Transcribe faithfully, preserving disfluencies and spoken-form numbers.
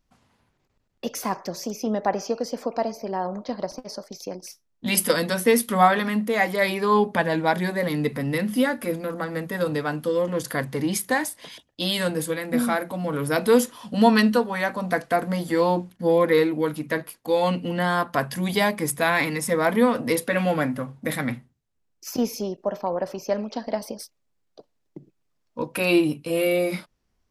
Exacto, sí, sí, me pareció que se fue para ese lado. Muchas gracias, oficial. Listo, entonces probablemente haya ido para el barrio de la Independencia, que es normalmente donde van todos los carteristas y donde suelen Mm, dejar como los datos. Un momento voy a contactarme yo por el walkie-talkie con una patrulla que está en ese barrio. Espera un momento, déjame. sí, sí, por favor, oficial, muchas gracias. Ok, eh,